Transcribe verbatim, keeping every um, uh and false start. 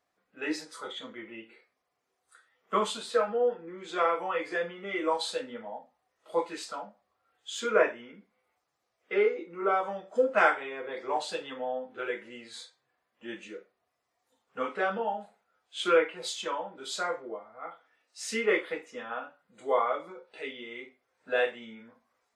les instructions bibliques. Dans ce sermon, nous avons examiné l'enseignement protestant sur la ligne et nous l'avons comparé avec l'enseignement de l'Église de Dieu, notamment sur la question de savoir si les chrétiens doivent payer la dîme